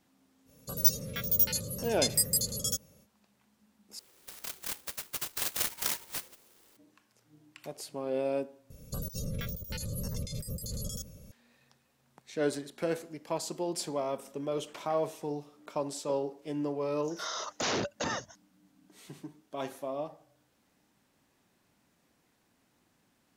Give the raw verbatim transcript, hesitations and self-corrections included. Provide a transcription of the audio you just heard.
Ai, ai. That's my uh, shows it's perfectly possible to have the most powerful console in the world by far.